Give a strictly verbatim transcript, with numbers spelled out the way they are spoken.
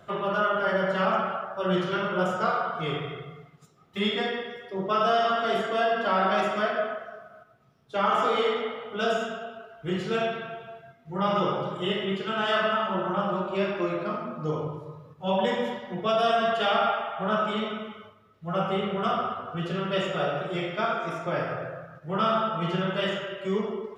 उपादान आपका आएगा चार और विचलन प्लस का एक। ठीक है, तो उपादान आपका स्क्वायर चार का स्क्वायर चार सौ एक प्लस विचलन गुणा दो, तो एक विचलन आया अपना और गुणा दो किया तो एकम दो। ऑब्लिक उपादान चार गुणा तीन गुणा तीन गुणा विचलन का स्क्वायर, तो एक का स्क्वायर गुणा विचलन का क्यूब